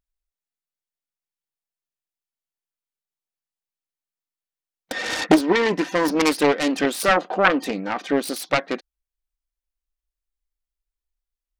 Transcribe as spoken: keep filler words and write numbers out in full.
Israeli defense minister enters self-quarantine after a suspected